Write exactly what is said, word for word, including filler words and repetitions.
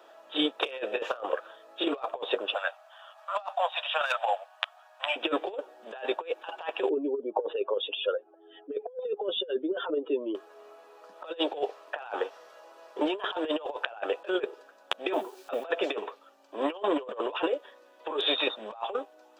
ci quinze décembre ci loi constitutionnelle loi constitutionnelle boobu ñu jël ko daal di koy attaqué au niveau du conseil constitutionnel mais conseil constitutionnel bi nga xamante ni fa lañ ko kalaame ñi nga xam ne ñoo ko kalaame ëllëg démb ak barki démb ñoom ñoo doon wax ne processus bi baaxul